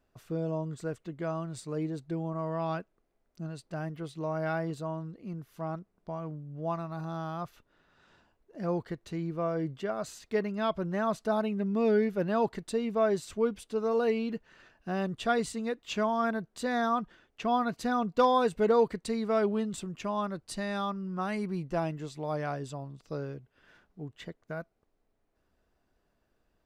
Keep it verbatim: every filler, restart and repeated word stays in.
Furlongs left to go, and this leader's doing all right. And it's Dangerous Liaison in front by one and a half. El Cativo just getting up and now starting to move, and El Cativo swoops to the lead and chasing it, Chinatown. Chinatown dies, but El Cativo wins from Chinatown. Maybe Dangerous Liaison third. We'll check that.